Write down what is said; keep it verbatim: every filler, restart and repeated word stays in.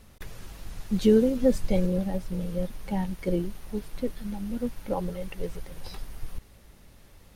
During his tenure as mayor, Calgary hosted a number of prominent visitors.